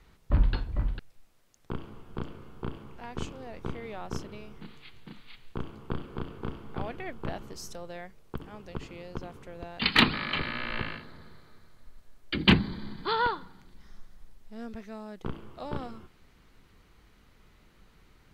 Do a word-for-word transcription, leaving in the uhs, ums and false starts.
Actually, out of curiosity, I wonder if Beth is still there. I don't think she is after that. Oh my god. Oh.